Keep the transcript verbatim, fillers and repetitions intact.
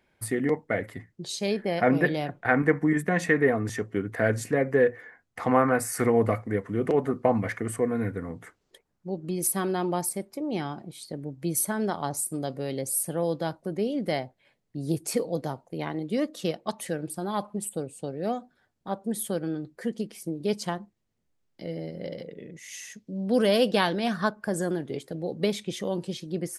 potansiyeli yok belki. Şey de Hem de öyle. hem de bu yüzden şey de yanlış yapılıyordu. Tercihler de tamamen sıra odaklı yapılıyordu. O da bambaşka bir soruna neden oldu. Bu bilsemden bahsettim ya, işte bu bilsem de aslında böyle sıra odaklı değil de yeti odaklı. Yani diyor ki atıyorum sana altmış soru soruyor. altmış sorunun kırk ikisini geçen eee, şu- buraya gelmeye hak kazanır diyor. İşte bu beş kişi on kişi gibi